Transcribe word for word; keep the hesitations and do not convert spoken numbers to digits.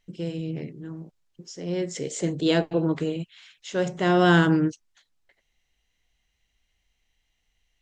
que no, no sé, se sentía como que yo estaba, mm,